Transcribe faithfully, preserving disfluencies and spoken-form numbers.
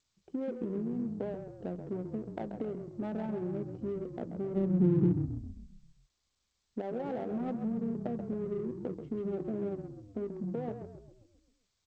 tye i nyim ot pa tyeki adek ma rangine tye aburu aburu lawala ma buru aburu ocungo i nget but ot.